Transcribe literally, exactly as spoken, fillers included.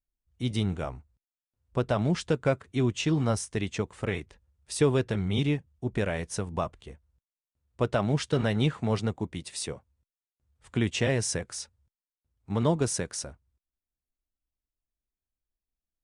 и деньгам. Потому что, как и учил нас старичок Фрейд, все в этом мире упирается в бабки. Потому что на них можно купить все. Включая секс. Много секса.